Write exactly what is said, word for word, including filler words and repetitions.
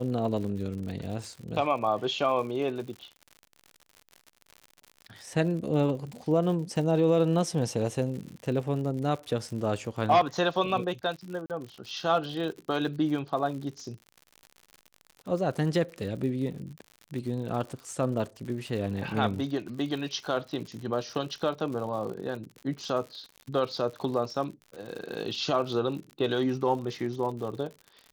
Bunu alalım diyorum ben ya. Tamam abi, Xiaomi'yi elledik. Sen e, kullanım senaryoların nasıl mesela? Sen telefondan ne yapacaksın daha çok hani? Abi telefondan beklentim ne biliyor musun? Şarjı böyle bir gün falan gitsin. O zaten cepte ya. Bir, bir, bir gün artık standart gibi bir şey yani. Ha, bir gün bir günü çıkartayım çünkü ben şu an çıkartamıyorum abi. Yani üç saat dört saat kullansam e, şarjlarım geliyor yüzde on beşe yüzde on dörde.